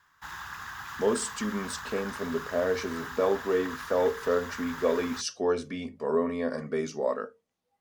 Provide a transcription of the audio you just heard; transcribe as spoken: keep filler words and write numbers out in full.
Most students came from the parishes of Belgrave, Ferntree Gully, Scoresby, Boronia and Bayswater.